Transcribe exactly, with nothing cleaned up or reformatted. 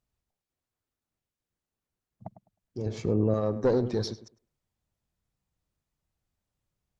ماشي، يلا ابدأ انت يا ستي.